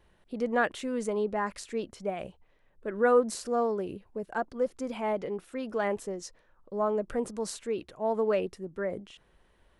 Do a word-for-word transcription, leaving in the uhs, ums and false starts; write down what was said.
He did not choose any back street today, but rode slowly, with uplifted head and free glances, along the principal street all the way to the bridge.